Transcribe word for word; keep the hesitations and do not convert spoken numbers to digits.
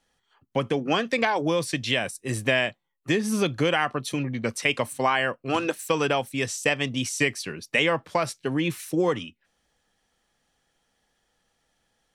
But the one thing I will suggest is that this is a good opportunity to take a flyer on the Philadelphia seventy-sixers. They are plus three forty.